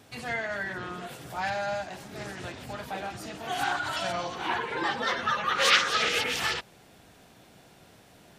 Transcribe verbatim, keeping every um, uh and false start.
These are five, I think they're like four to five ounce samples. So